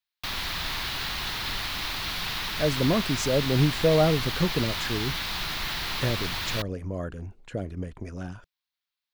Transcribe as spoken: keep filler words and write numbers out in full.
As the monkey said when he fell out of the coconut tree, added Charlie Marden, trying to make me laugh.